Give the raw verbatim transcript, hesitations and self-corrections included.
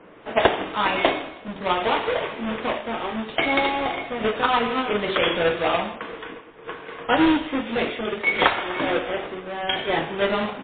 Okay, I want to write that. I'm going to pop that on top. The eyes in the shaper as well. I need to make sure this is there. Yeah, lid on.